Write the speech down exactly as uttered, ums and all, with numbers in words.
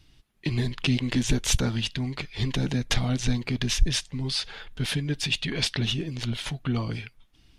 In entgegengesetzter Richtung, hinter der Talsenke des Isthmus, befindet sich die östliche Insel Fugloy.